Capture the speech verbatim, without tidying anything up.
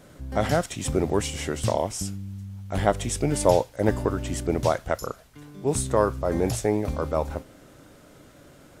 a half teaspoon of Worcestershire sauce, a half teaspoon of salt, and a quarter teaspoon of black pepper. We'll start by mincing our bell pepper.